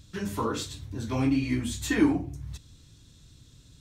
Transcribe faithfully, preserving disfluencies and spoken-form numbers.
First is going to use two